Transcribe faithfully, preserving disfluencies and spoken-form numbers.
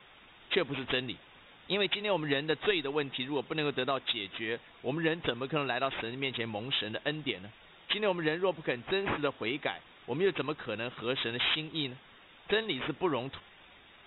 这不是真理。因为今天我们人的罪的问题如果不能够得到解决，我们人怎么可能来到神面前蒙神的恩典呢？今天我们人若不肯真实的悔改，我们又怎么可能合神的心意呢？真理是不容